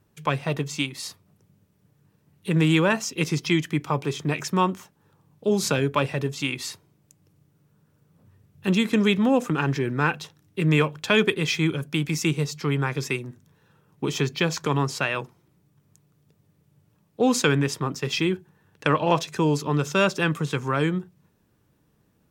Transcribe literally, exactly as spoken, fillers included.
by Head of Zeus. In the U S, it is due to be published next month, also by Head of Zeus. And you can read more from Andrew and Matt in the October issue of B B C History magazine, which has just gone on sale. Also in this month's issue, there are articles on the first emperors of Rome,